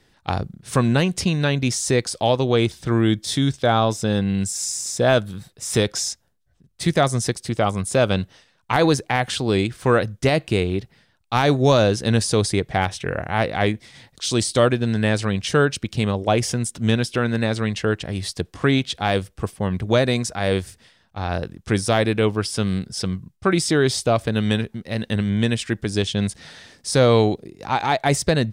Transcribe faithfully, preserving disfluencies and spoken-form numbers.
Uh, from nineteen ninety-six all the way through two thousand six, two thousand six, two thousand seven, I was actually, for a decade, I was an associate pastor. I, I actually started in the Nazarene Church, became a licensed minister in the Nazarene Church. I used to preach. I've performed weddings. I've uh, presided over some some pretty serious stuff in a, in, in ministry positions. So I, I spent a